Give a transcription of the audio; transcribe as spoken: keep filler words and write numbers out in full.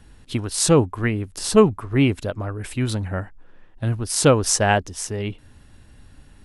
He was so grieved, so grieved at my refusing her, and it was so sad to see.